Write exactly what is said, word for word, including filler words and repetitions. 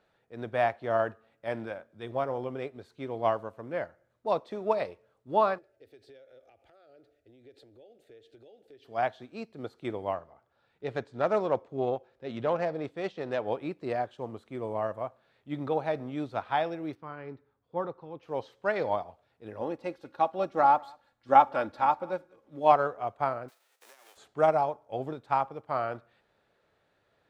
in the backyard, and uh, they want to eliminate mosquito larvae from there. Well, two-way. One, if it's a, a pond and you get some goldfish, the goldfish will actually eat the mosquito larvae. If it's another little pool that you don't have any fish in that will eat the actual mosquito larvae, you can go ahead and use a highly refined horticultural spray oil. And it only takes a couple of drops dropped on top of the water uh, pond, and that will spread out over the top of the pond.